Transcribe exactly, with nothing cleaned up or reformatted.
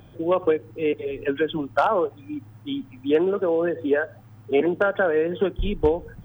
Cuba fue eh, el resultado, y, y bien lo que vos decías, entra a través de su equipo